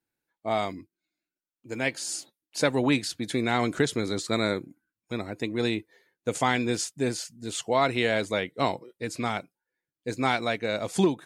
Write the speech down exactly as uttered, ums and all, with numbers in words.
um, the next several weeks between now and Christmas is gonna, you know, I think really define this this this squad here as like, oh, it's not it's not like a, a fluke.